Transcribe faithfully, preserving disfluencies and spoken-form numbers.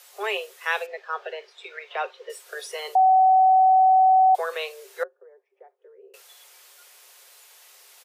point, having the confidence to reach out to this person, forming your career trajectory.